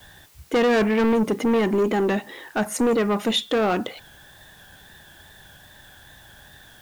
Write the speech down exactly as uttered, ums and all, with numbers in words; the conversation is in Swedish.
Det rörde dem inte till medlidande att Smirre var förstörd.